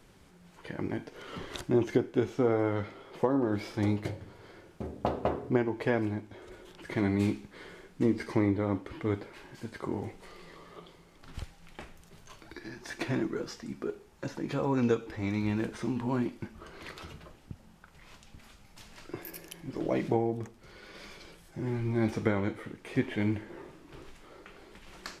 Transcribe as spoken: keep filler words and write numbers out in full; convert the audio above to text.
cabinet. Now it's got this uh, farmer's sink metal cabinet. It's kind of neat. Needs cleaned up, but it's cool. It's kind of rusty, but I think I'll end up painting it at some point. There's a light bulb, and that's about it for the kitchen.